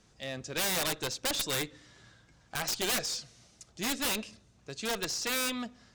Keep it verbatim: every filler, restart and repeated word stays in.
And today I'd like to especially ask you this. Do you think that you have the same